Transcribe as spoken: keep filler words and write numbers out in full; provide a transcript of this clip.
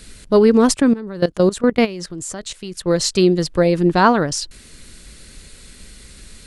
But we must remember that those were days when such feats were esteemed as brave and valorous.